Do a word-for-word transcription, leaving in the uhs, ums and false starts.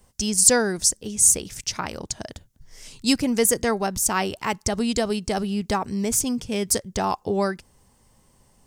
deserves a safe childhood. You can visit their website at w w w dot missing kids dot org.